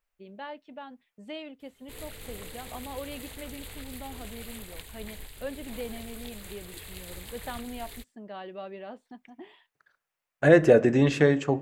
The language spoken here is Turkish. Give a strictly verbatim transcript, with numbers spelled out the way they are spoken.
diyeyim. Belki ben Z ülkesini çok seveceğim ama oraya gitmediğim için bundan haberim yok. Hani önce bir denemeliyim diye düşünüyorum. Ve sen bunu yapmışsın galiba biraz. Evet ya dediğin şey çok